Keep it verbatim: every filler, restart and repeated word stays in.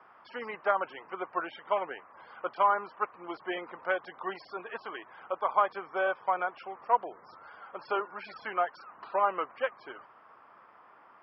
extremely damaging for the British economy. At times, Britain was being compared to Greece and Italy at the height of their financial troubles. And so Rishi Sunak's prime objective